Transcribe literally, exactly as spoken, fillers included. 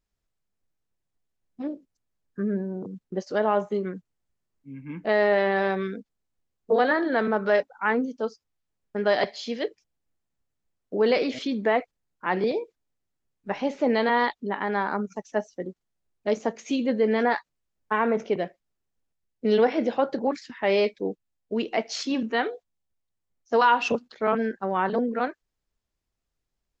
مم. ده سؤال عظيم. مهم. أم، اولا لما بيبقى عندي تاسك and I achieve it والاقي فيدباك عليه، بحس ان انا لا انا I'm successful. I succeeded ان انا اعمل كده. ان الواحد يحط جولز في حياته و achieve them، سواء على short run او على long run،